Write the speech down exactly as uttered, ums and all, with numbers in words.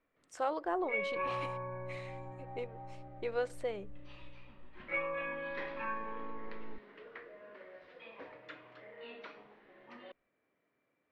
Só lugar longe. E, e você?